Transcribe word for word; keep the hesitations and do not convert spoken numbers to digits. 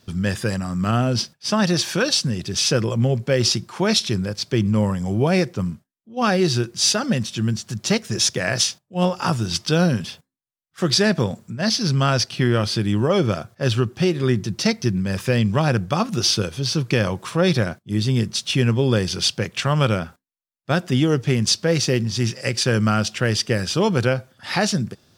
of methane on Mars, scientists first need to settle a more basic question that's been gnawing away at them. Why is it some instruments detect this gas while others don't? For example, NASA's Mars Curiosity rover has repeatedly detected methane right above the surface of Gale Crater using its tunable laser spectrometer. But the European Space Agency's ExoMars Trace Gas Orbiter hasn't been